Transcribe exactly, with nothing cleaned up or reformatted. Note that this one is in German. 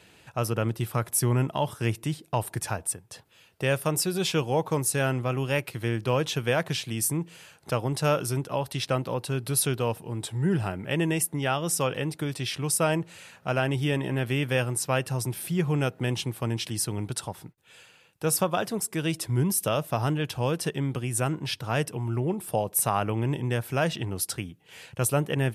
Also damit die Fraktionen auch richtig aufgeteilt sind. Der französische Rohrkonzern Vallourec will deutsche Werke schließen. Darunter sind auch die Standorte Düsseldorf und Mülheim. Ende nächsten Jahres soll endgültig Schluss sein. Alleine hier in N R W wären zweitausendvierhundert Menschen von den Schließungen betroffen. Das Verwaltungsgericht Münster verhandelt heute im brisanten Streit um Lohnfortzahlungen in der Fleischindustrie. Das Land N R W